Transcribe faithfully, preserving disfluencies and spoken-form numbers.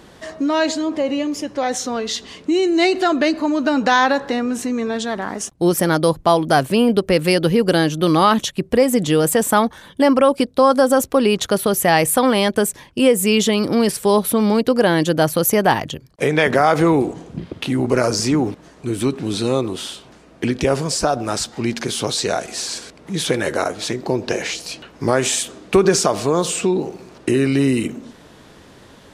Nós não teríamos situações, e nem também como o Dandara temos em Minas Gerais. O senador Paulo Davim, do P V do Rio Grande do Norte, que presidiu a sessão, lembrou que todas as políticas sociais são lentas e exigem um esforço muito grande da sociedade. É inegável que o Brasil, nos últimos anos, ele tem avançado nas políticas sociais. Isso é inegável, sem conteste. Mas todo esse avanço, ele